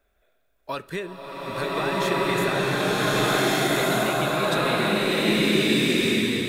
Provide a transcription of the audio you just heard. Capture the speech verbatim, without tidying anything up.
और फिर भगवान शिव के साथ घूमने के लिए चले गए।